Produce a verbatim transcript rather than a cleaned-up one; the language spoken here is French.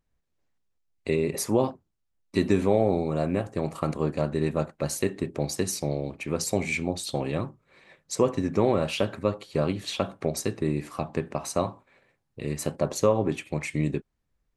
Et soit t'es devant la mer, t'es en train de regarder les vagues passer, tes pensées sont, tu vois, sans jugement, sans rien. Soit t'es dedans et à chaque vague qui arrive, chaque pensée, t'es frappé par ça et ça t'absorbe et tu continues de